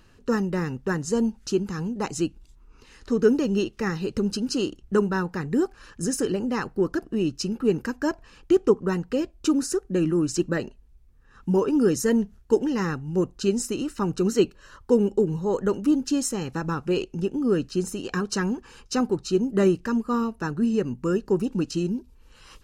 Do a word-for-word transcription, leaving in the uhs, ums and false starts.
toàn Đảng, toàn dân chiến thắng đại dịch. Thủ tướng đề nghị cả hệ thống chính trị, đồng bào cả nước dưới sự lãnh đạo của cấp ủy chính quyền các cấp tiếp tục đoàn kết, chung sức đẩy lùi dịch bệnh. Mỗi người dân cũng là một chiến sĩ phòng chống dịch, cùng ủng hộ, động viên, chia sẻ và bảo vệ những người chiến sĩ áo trắng trong cuộc chiến đầy cam go và nguy hiểm với covid mười chín.